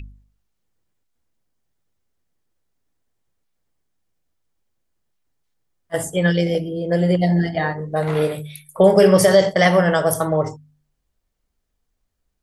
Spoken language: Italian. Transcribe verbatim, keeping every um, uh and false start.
Eh sì, non li devi, non li devi annoiare i bambini. Comunque il museo del telefono è una cosa molto